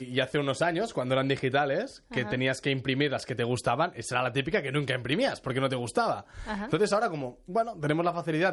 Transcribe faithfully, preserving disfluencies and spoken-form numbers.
Y hace unos años, cuando eran digitales, que Ajá. tenías que imprimir las que te gustaban, esa era la típica que nunca imprimías porque no te gustaba. Ajá. Entonces ahora como, bueno, tenemos la facilidad